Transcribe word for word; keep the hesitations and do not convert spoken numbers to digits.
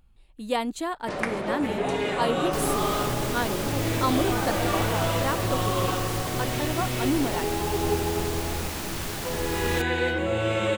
यांच्या अध्ययनाने ऐहिक आणि अमृततत्त्व प्राप्त होते. अथर्व अनु मराठी